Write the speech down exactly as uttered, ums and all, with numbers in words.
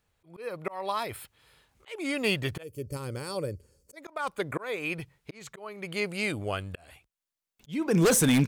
lived our life. Maybe you need to take a time out and think about the grade He's going to give you one day. You've been listening